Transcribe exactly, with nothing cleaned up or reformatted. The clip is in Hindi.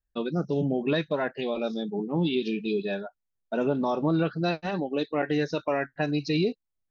हो ना, तो वो मुगलाई पराठे वाला मैं बोल रहा हूँ, ये रेडी हो जाएगा। और अगर नॉर्मल रखना है, मुगलाई पराठे जैसा पराठा नहीं चाहिए,